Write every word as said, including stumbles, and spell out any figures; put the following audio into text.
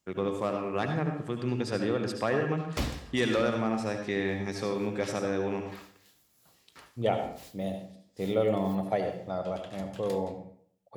El God of War Ragnarok, que fue el último que salió, el Spider-Man. Y el LoL, hermano, sabes que eso nunca sale de uno. Ya, bien. Sí, el LoL no, no falla, la verdad. Es un juego